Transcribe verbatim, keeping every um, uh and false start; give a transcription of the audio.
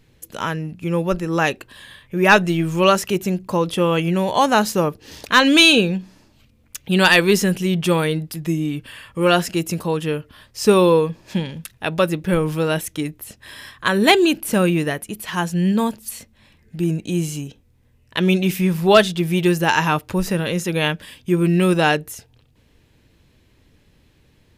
and you know what they like. We have the roller skating culture, you know, all that stuff. And me, you know, I recently joined the roller skating culture. So hmm, I bought a pair of roller skates. And let me tell you that it has not been easy. I mean, if you've watched the videos that I have posted on Instagram, you will know that